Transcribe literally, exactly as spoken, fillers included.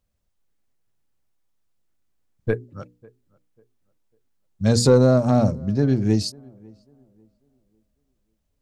Pe- Mesela ha bir de bir ves